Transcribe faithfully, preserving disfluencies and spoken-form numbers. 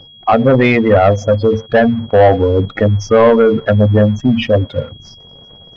Other areas such as Ten Forward can serve as emergency shelters.